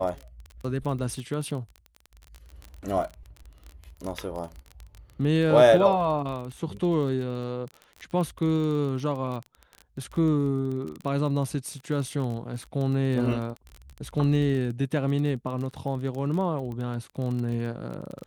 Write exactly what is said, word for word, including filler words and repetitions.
Ouais. Ça dépend de la situation. Ouais. Non, c'est vrai. Mais euh, Ouais, non. toi, surtout, euh, tu penses que, genre, euh, est-ce que, par exemple, dans cette situation, est-ce qu'on est, Mhm. euh, est-ce qu'on est déterminé par notre environnement ou bien est-ce qu'on est, euh,